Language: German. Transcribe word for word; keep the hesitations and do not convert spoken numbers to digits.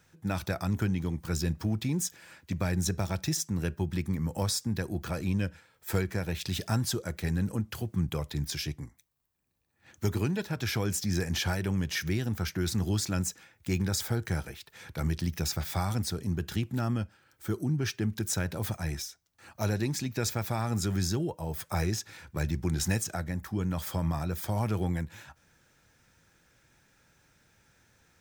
Nach der Ankündigung Präsident Putins, die beiden Separatistenrepubliken im Osten der Ukraine völkerrechtlich anzuerkennen und Truppen dorthin zu schicken. Begründet hatte Scholz diese Entscheidung mit schweren Verstößen Russlands gegen das Völkerrecht. Damit liegt das Verfahren zur Inbetriebnahme für unbestimmte Zeit auf Eis. Allerdings liegt das Verfahren sowieso auf Eis, weil die Bundesnetzagentur noch formale Forderungen